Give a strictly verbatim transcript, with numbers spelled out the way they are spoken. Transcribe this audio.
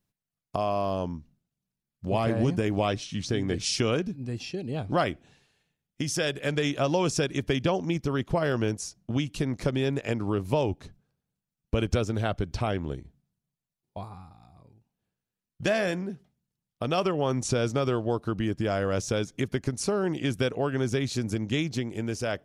Um, why okay. would they? Why you saying they should? They should, yeah. Right. He said, and they uh, Lois said, if they don't meet the requirements, we can come in and revoke, but it doesn't happen timely. Wow. Then another one says, another worker bee at the I R S says, if the concern is that organizations engaging in this act